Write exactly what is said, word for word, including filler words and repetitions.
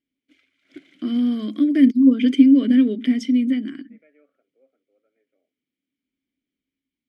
哦，哦，我感觉我是听过，但是我不太确定在哪里。